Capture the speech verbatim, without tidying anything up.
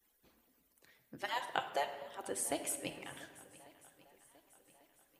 Hver av dem hadde seks vinger.